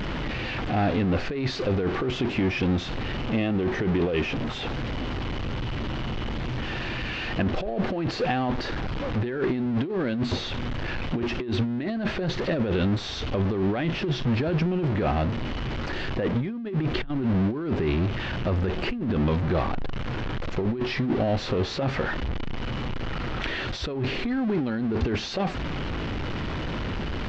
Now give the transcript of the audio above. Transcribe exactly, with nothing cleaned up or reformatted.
uh, in the face of their persecutions and their tribulations. And Paul points out their endurance, which is manifest evidence of the righteous judgment of God, that you may be counted worthy of the kingdom of God, for which you also suffer. So here we learn that their suffering